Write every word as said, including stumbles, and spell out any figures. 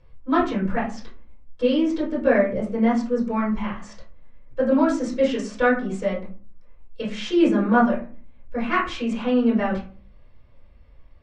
much impressed, gazed at the bird as the nest was borne past. But the more suspicious Starkey said, "If she's a mother, perhaps she's hanging about